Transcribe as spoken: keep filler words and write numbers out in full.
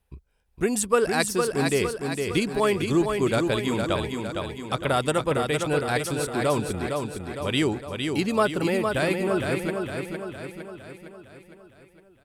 Principal axis ఉండే three point group కూడా కలిగి ఉంటాము. అక్కడ అదనపు రొటేషనల్ యాక్సిస్ కూడా ఉంటుంది మరియు ఇది మాత్రమే డయాగనల్ రిఫ్లెక్టర్.